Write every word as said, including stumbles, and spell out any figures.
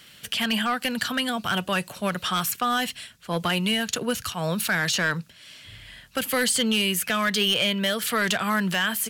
Kenny Hargan coming up at about quarter past five, followed by Nuacht with Colin Farter. But first in news, Gardaí in Milford are investigating